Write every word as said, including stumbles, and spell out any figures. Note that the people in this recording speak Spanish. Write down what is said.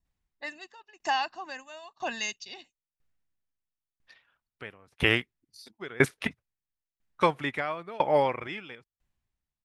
Es muy complicado comer huevo con leche. Pero es que, pero es que complicado, ¿no? Horrible.